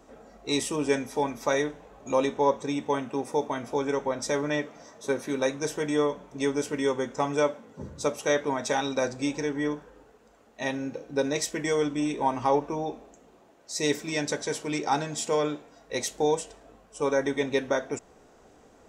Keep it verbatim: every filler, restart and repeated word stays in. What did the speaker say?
Asus Zenfone five Lollipop three point two four point four zero point seven eight. So if you like this video, give this video a big thumbs up, subscribe to my channel, that's Geek Review, and the next video will be on how to safely and successfully uninstall Xposed so that you can get back to